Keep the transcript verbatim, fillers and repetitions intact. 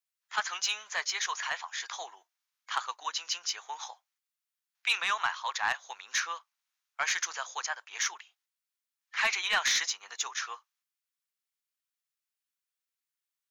他曾经在接受采访时透露，他和郭晶晶结婚后，并没有买豪宅或名车，而是住在霍家的别墅里，开着一辆十几年的旧车。